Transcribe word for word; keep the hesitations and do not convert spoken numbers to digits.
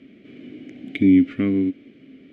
Can you probably